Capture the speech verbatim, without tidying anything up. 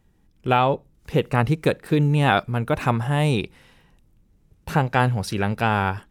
แล้วเหตุการณ์ที่เกิดขึ้นเนี่ยมันก็ทำให้ทางการของศรีลังกา